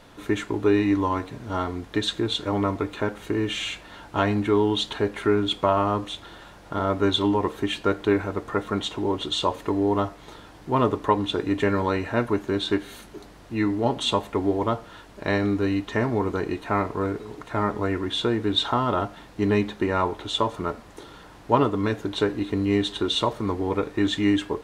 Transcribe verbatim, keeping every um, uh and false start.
Fish will be like um, discus, L-number catfish, angels, tetras, barbs. Uh, there's a lot of fish that do have a preference towards the softer water. One of the problems that you generally have with this, if you want softer water and the town water that you current re currently receive is harder, you need to be able to soften it. One of the methods that you can use to soften the water is use what